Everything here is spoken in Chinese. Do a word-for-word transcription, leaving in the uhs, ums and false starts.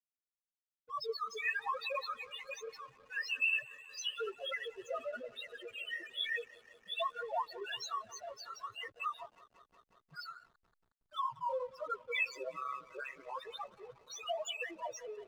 然后它的规则呢，跟羽毛球差不多，只要是羽毛球